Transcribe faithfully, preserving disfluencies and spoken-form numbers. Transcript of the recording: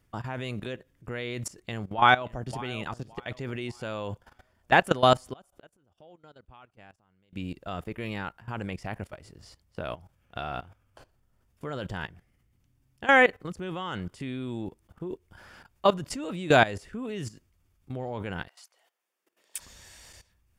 uh, having good grades and while participating in activities. So that's a less, that's a whole nother podcast on maybe uh, figuring out how to make sacrifices. So uh, for another time. All right, let's move on to who of the two of you guys, who is more organized?